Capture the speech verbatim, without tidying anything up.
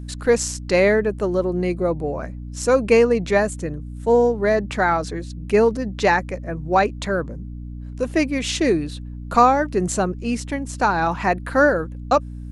Chris stared at the little Negro boy, so gaily dressed in full red trousers, gilded jacket, and white turban. The figure's shoes, carved in some Eastern style, had curved up